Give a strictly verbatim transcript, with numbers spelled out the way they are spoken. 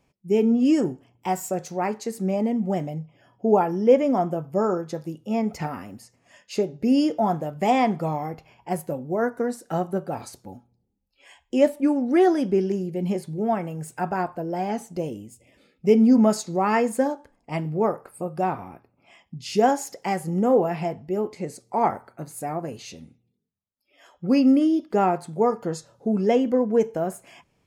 then you, as such righteous men and women who are living on the verge of the end times, should be on the vanguard as the workers of the gospel. If you really believe in his warnings about the last days, then you must rise up and work for God, just as Noah had built his ark of salvation. We need God's workers who labor with us